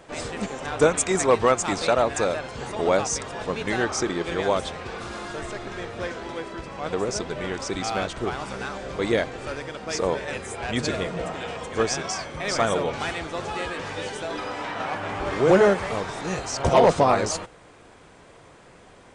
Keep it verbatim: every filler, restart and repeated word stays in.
Dunskies, Lebrunskies. Shout out to Wes from New York City if you're watching. And the rest of the New York City Smash crew. But yeah, so Mewtwo versus Silent Wolf. Winner of this qualifies